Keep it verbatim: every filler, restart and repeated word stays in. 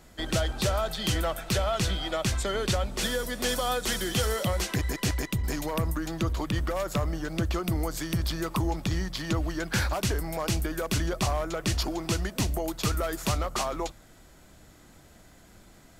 Like Georgina, Georgina, surgeon play with me balls with the year and me want bring you to the Gaza me and make you know Z J Chrome T J Wayne. And them man they a play all of the tune when me do bout your life and I call up